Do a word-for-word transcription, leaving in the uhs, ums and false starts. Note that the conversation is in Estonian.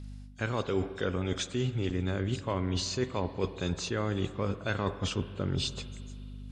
Äratõukel on üks tehniline viga, mis segab potentsiaali ärakasutamist.